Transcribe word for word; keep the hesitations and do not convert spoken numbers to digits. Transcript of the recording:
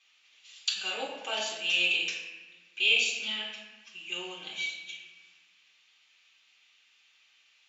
Группа «Звери». Песня «Юность».